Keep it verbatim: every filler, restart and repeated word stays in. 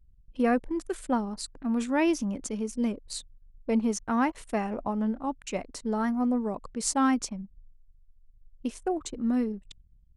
He opened the flask and was raising it to his lips, when his eye fell on an object lying on the rock beside him. He thought it moved,